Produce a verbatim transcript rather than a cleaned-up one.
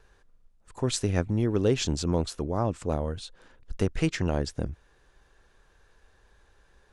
Of course they have near relations amongst the wildflowers, but they patronize them.